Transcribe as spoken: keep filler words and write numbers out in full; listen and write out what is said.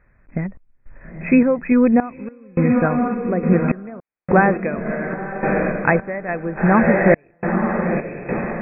Chat. She hoped you would not ruin yourself like Mister Miller of Glasgow. I said I was not afraid.